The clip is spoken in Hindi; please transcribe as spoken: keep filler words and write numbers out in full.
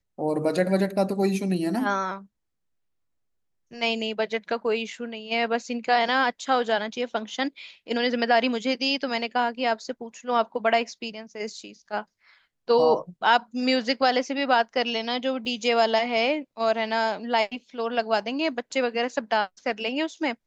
और बजट बजट का तो कोई इशू नहीं है ना? हाँ। नहीं नहीं, बजट का कोई इशू नहीं है, बस इनका है ना अच्छा हो जाना चाहिए फंक्शन। इन्होंने जिम्मेदारी मुझे दी तो मैंने कहा कि आपसे पूछ लूं, आपको बड़ा एक्सपीरियंस है इस चीज का। तो हाँ आप म्यूजिक वाले से भी बात कर लेना जो डीजे वाला है, और है ना लाइव फ्लोर लगवा देंगे, बच्चे वगैरह सब डांस कर लेंगे उसमें।